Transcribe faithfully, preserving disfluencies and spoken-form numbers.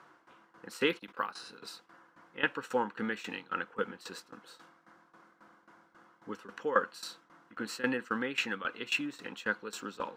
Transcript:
and safety processes, and perform commissioning on equipment systems. With reports, you can send information about issues and checklist results.